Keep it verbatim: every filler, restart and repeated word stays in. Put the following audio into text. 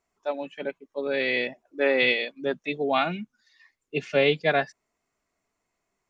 gusta mucho el equipo de, de, de Tijuana y Faker.